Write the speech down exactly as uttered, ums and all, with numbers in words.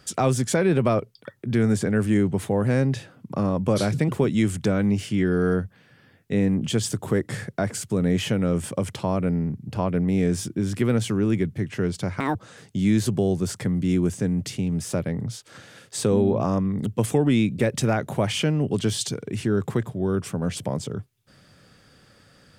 I was excited about doing this interview beforehand, uh, but I think what you've done here in just a quick explanation of of Todd and Todd and me is is given us a really good picture as to how usable this can be within team settings. So um, before we get to that question, we'll just hear a quick word from our sponsor.